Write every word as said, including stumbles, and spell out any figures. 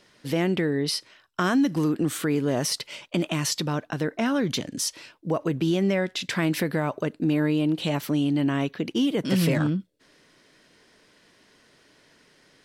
vendors on the gluten-free list and asked about other allergens, what would be in there to try and figure out what Mary and Kathleen and I could eat at the mm-hmm. fair.